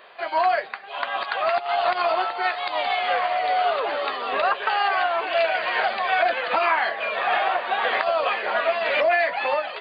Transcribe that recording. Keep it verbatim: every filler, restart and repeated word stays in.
boy! Oh, look at that! It's hard!